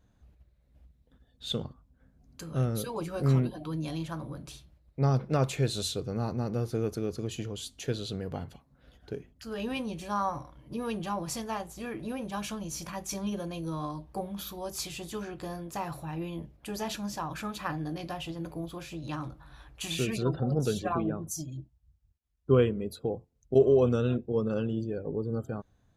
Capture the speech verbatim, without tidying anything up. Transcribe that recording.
是吗？对，嗯所以我就会考虑嗯，很多年龄上的问题。那那确实是的，那那那这个这个这个需求是确实是没有办法。对，对，因为你知道，因为你知道我现在就是因为你知道生理期它经历的那个宫缩，其实就是跟在怀孕就是在生小生产的那段时间的宫缩是一样的，只是是只是有过疼痛等级之而不一样。无不及。对，没错，我我能我能理解，我真的非常。